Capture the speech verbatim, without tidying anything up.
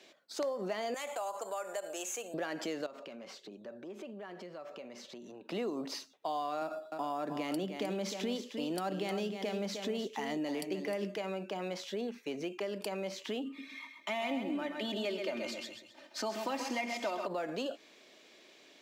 So when I talk about the basic branches of chemistry, the basic branches of chemistry includes or, organic, organic chemistry, chemistry, inorganic, inorganic chemistry, chemistry, analytical chem chemistry, physical chemistry, and material chemistry. So first let's talk about the